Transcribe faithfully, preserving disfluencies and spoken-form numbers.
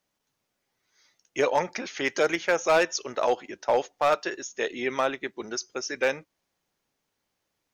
Ihr Onkel väterlicherseits und auch ihr Taufpate ist der ehemalige Bundespräsident